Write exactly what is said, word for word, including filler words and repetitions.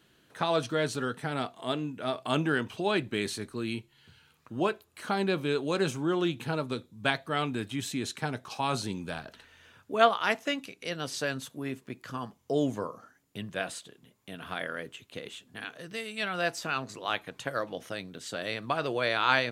college grads that are kind of un, uh, underemployed, basically, what kind of what is really kind of the background that you see as kind of causing that? Well, I think in a sense we've become over invested in higher education. Now, you know, that sounds like a terrible thing to say. And by the way, I